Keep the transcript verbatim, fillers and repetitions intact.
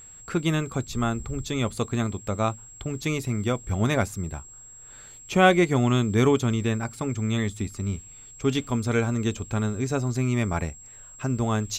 크기는 컸지만 통증이 없어 그냥 뒀다가 통증이 생겨 병원에 갔습니다. 최악의 경우는 뇌로 전이된 악성 종양일 수 있으니 조직 검사를 하는 게 좋다는 의사 선생님의 말에 한동안